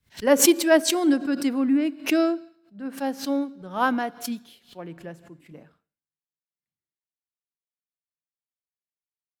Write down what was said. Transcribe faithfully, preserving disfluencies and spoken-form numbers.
La situation ne peut évoluer que de façon dramatique pour les classes populaires.